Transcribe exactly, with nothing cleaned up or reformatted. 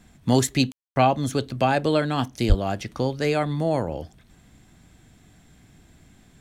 Most people's problems with the Bible are not theological, they are moral.